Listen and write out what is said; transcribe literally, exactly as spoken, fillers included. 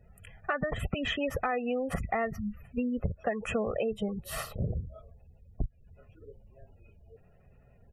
Other species are used as weed control agents.